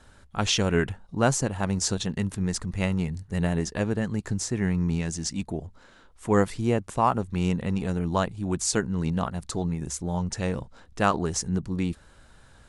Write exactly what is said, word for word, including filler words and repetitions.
I shuddered, less at having such an infamous companion than at his evidently considering me as his equal, for if he had thought of me in any other light he would certainly not have told me this long tale, doubtless in the belief